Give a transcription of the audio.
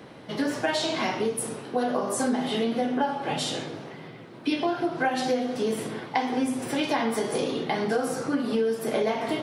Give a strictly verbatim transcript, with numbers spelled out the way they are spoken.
Toothbrushing habits while also measuring their blood pressure. People who brush their teeth at least three times a day and those who use electric